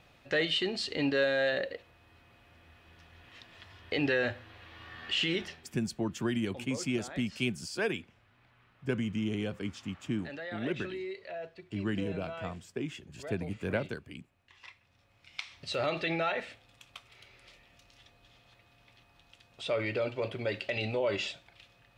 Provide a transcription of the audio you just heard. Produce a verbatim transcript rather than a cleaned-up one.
in the in the sheet. ten Sports Radio, K C S P Kansas City, W D A F H D two, Liberty, uh, a radio dot com station. Just had to get that free. out there, Pete. It's a hunting knife, so you don't want to make any noise